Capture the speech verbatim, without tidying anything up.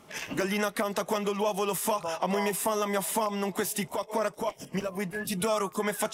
Gallina canta quando l'uovo lo fa. Amo i miei fan, la mia fam, non questi qua qua qua. Mi lavo i denti d'oro come faccio